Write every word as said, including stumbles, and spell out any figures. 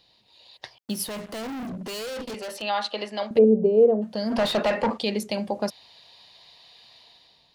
Isso é tão deles, assim, eu acho que eles não perderam tanto, acho até porque eles têm um pouco